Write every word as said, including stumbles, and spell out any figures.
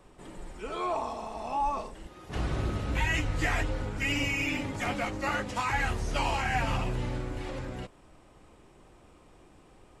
Ancient fiends of the fertile soil!